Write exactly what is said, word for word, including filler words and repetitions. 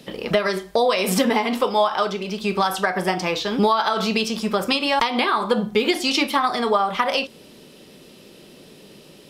There is always demand for more L G B T Q plus representation, more L G B T Q plus media, and now the biggest YouTube channel in the world had a